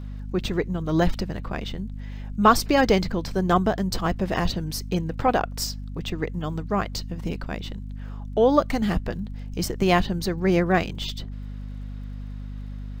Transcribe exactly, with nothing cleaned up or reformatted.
which are written on the left of an equation, must be identical to the number and type of atoms in the products, which are written on the right of the equation. All that can happen is that the atoms are rearranged.